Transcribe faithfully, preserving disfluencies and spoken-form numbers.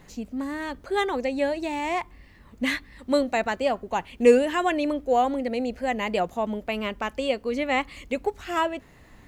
คิดมากเพื่อนออกจะเยอะแยะนะมึงไปปาร์ตี้กับกูก่อนหรือถ้าวันนี้มึงกลัวว่ามึงจะไม่มีเพื่อนนะเดี๋ยวพอมึงไปงานปาร์ตี้กับกูใช่ไหมเดี๋ยวกูพาไป